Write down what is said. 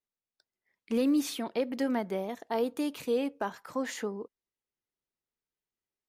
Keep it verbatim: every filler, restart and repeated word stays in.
L'émission hebdomadaire a été créée par Croshaw.